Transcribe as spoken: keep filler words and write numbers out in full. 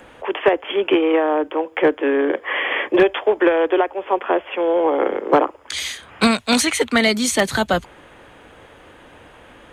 coup de fatigue et euh, donc de, de troubles de la concentration. Euh, voilà. On, on sait que cette maladie s'attrape après